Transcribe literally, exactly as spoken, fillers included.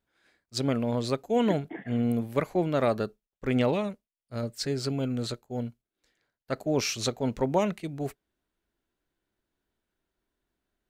земельного закону. Верховна Рада прийняла цей земельний закон. Також закон про банки був